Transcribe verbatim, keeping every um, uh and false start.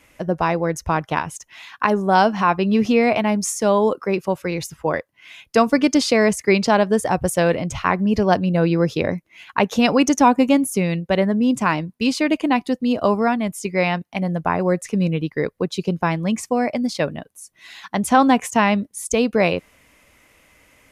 the Bywords podcast. I love having you here, and I'm so grateful for your support. Don't forget to share a screenshot of this episode and tag me to let me know you were here. I can't wait to talk again soon, but in the meantime, be sure to connect with me over on Instagram and in the Bywords community group, which you can find links for in the show notes. Until next time, stay brave.